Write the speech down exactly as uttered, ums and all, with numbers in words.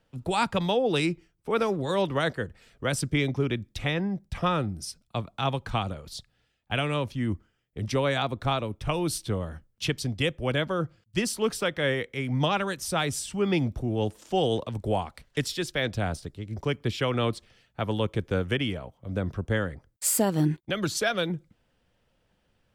guacamole for the world record. Recipe included ten tons of avocados. I don't know if you enjoy avocado toast or chips and dip, whatever. This looks like a, a moderate-sized swimming pool full of guac. It's just fantastic. You can click the show notes, have a look at the video of them preparing. Seven. Number seven.